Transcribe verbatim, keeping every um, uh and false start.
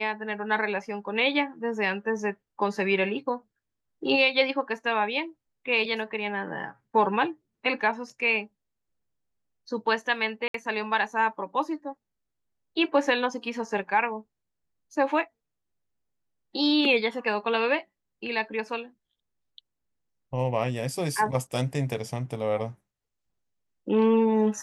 tener una relación con ella desde antes de concebir el hijo. Y ella dijo que estaba bien, que ella no quería nada formal. El caso es que supuestamente salió embarazada a propósito y pues él no se quiso hacer cargo. Se fue y ella se quedó con la bebé y la crió sola. Oh, vaya, eso es Ah, bastante interesante, la verdad. mm,